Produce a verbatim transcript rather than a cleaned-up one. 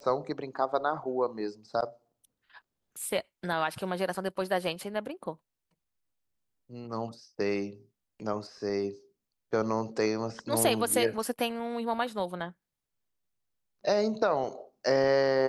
geração que brincava na rua mesmo, sabe? Cê- Não, acho que uma geração depois da gente ainda brincou. Não sei, não sei. Eu não tenho, Não sei, não você, via. você tem um irmão mais novo, né? É, então, é.